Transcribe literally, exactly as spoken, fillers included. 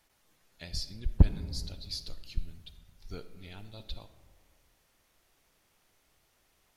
As independent studies document, the Neanderthal